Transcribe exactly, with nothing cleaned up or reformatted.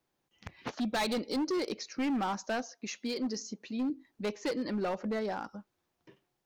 Die beiden Intel Extreme Masters gespielten Disziplinen wechselten im Laufe der Jahre.